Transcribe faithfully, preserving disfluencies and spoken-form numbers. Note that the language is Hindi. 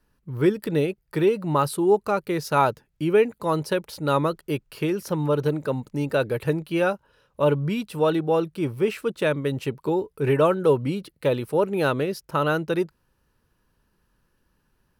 विल्क ने क्रेग मासुओका के साथ इवेंट कॉन्सेप्ट्स नामक एक खेल संवर्धन कंपनी का गठन किया और बीच वॉलीबॉल की विश्व चैंपियनशिप को रिडोंडो बीच, कैलिफ़ोर्निया में स्थानांतरित